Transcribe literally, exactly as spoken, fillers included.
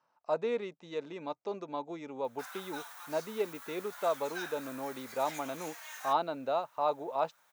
ಅದೇ ರೀತಿಯಲ್ಲಿ ಮತ್ತೊಂದು ಮಗು ಇರುವ ಬುಟ್ಟಿಯು ನದಿಯಲ್ಲಿ ತೇಲುತ್ತಾ ಬರುವುದನ್ನು ನೋಡಿ ಬ್ರಾಹ್ಮಣನು ಆನಂದ ಹಾಗೂ ಆಶ್ಚರ್ಯ